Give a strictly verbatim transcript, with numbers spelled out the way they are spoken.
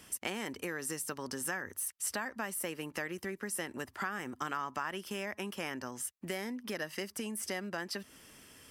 and irresistible desserts. Start by saving thirty-three percent with Prime on all body care and candles. Then get a fifteen-stem bunch of